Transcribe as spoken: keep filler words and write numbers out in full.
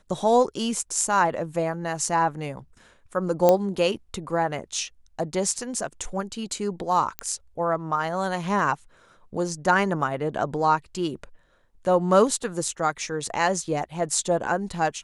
the whole east side of Van Ness Avenue, from the Golden Gate to Greenwich, a distance of twenty-two blocks, or a mile and a half, was dynamited a block deep, though most of the structures as yet had stood untouched